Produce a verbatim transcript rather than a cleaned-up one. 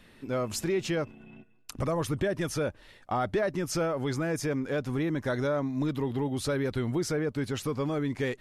э, встреча. Потому что пятница, а пятница, вы знаете, это время, когда мы друг другу советуем. Вы советуете что-то новенькое,